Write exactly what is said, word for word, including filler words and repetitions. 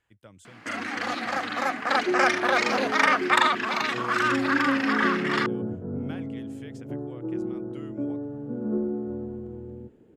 Там malgré le fait que ça fait quoi quasiment deux mois